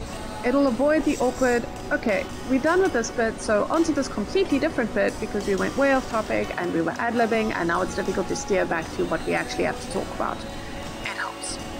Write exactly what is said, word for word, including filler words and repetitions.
It'll avoid the awkward, okay, we're done with this bit, so onto this completely different bit because we went way off topic and we were ad-libbing and now it's difficult to steer back to what we actually have to talk about. It helps.